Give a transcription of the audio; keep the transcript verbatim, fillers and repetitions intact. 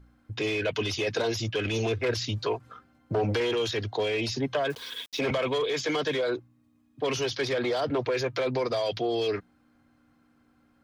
de la Policía de Tránsito, el mismo Ejército, bomberos, el C O E distrital. Sin embargo, este material, por su especialidad, no puede ser transbordado por